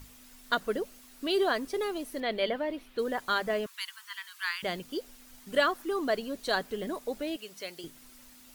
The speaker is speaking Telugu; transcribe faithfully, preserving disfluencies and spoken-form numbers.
అప్పుడు, మీరు అంచనా వేసిన నెలవారీ స్థూల ఆదాయం పెరుగుదలను వ్రాయడానికి గ్రాఫ్లు మరియు చార్టులను ఉపయోగించండి.